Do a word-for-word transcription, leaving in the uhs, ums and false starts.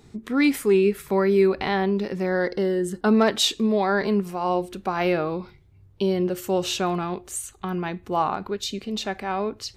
briefly for you, and there is a much more involved bio in the full show notes on my blog, which you can check out